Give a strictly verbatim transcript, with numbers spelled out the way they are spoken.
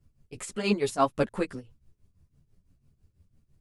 Explain yourself, but quickly.